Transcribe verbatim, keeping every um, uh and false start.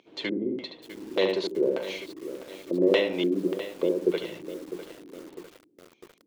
To eat and to scratch, a man needs to think again.